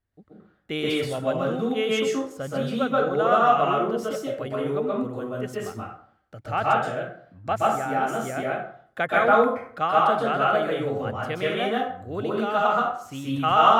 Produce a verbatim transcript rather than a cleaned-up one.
ते स्वबन्दूकेषु सजीवगोलाबारूदस्य उपयोगं कुर्वन्ति स्म, तथा च बस्यानस्य कटऔट् काचजालकयोः माध्यमेन गोलिकाः सीधा